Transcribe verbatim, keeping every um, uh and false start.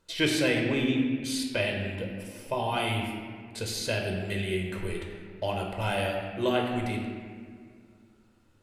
let's just say we spend five to seven million quid on a player like we did